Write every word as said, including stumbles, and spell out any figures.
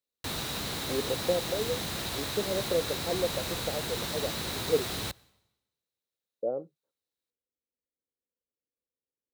ويحطها بميه ويسيبها مثلا في الحله بتاع ست ساعات ولا حاجه عشان تتهري. تمام؟